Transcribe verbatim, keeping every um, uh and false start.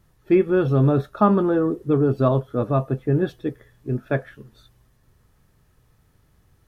Fevers are most commonly the result of opportunistic infections.